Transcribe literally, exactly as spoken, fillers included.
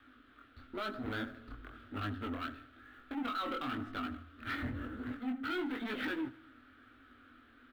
Line to the left, line to the right. Have you got Albert Einstein? You prove that you can